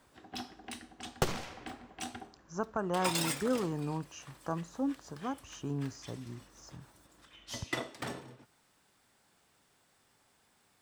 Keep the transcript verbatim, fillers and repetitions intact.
за полями белые ночи, там солнце вообще не садится.